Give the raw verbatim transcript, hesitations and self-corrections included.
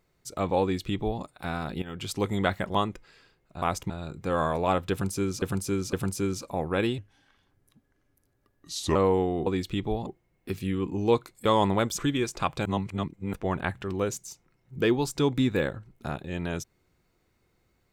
of all these people. Uh, you know, just looking back at month, uh, last uh, there are a lot of differences, differences, differences already. So all these people, if you look on the web's previous top ten num- num- born actor lists, they will still be there uh, in as